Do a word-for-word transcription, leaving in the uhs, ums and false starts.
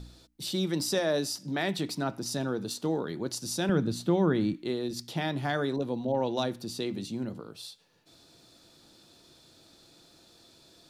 she even says magic's not the center of the story. What's the center of the story is, can Harry live a moral life to save his universe?